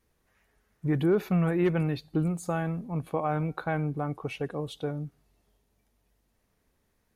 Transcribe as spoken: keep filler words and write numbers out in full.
Wir dürfen nur eben nicht blind sein und vor allem keinen Blankoscheck ausstellen.